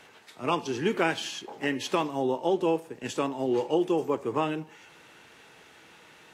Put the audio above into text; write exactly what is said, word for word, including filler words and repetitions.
Ramses Lucas en Stan Olle Althoff. En Stan Olle Althoff wordt vervangen